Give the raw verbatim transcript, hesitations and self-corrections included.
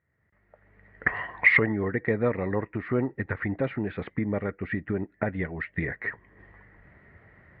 Soinu oreka ederra lortu zuen eta fintasunez azpimarratu zituen aria guztiak.